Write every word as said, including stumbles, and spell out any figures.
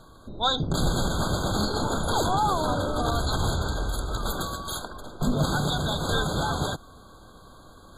Woi. Oh.